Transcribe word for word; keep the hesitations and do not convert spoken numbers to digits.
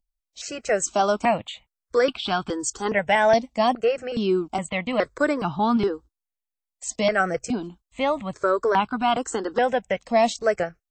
She chose fellow coach Blake Shelton's tender ballad, God Gave Me You, as their duet, putting a whole new spin on the tune, filled with vocal acrobatics and a build-up that crashed like a